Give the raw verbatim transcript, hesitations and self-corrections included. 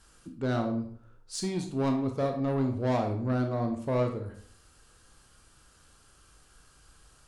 down, seized one without knowing why, and ran on farther.